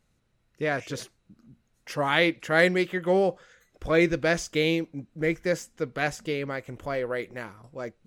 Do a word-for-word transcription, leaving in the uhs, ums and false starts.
Yeah, sure. just try try and make your goal. Play the best game. Make this the best game I can play right now. Like,